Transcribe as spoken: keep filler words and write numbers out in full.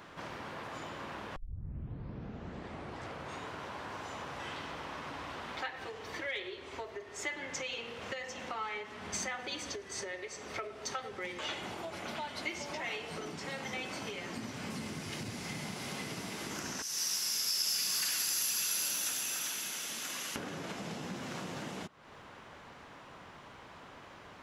Platform three for the seventeen thirty-five Southeastern service from Tunbridge. This train will terminate here.